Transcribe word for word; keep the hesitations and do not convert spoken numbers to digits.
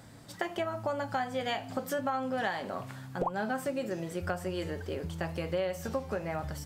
着丈はこんな感じで骨盤ぐらいの、あの長すぎず短すぎずっていう着丈ですごくね私